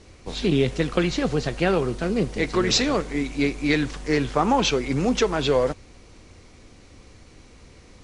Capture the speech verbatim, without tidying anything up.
Sí, este, el Coliseo fue saqueado brutalmente. El Coliseo y, y, y el, el famoso y mucho mayor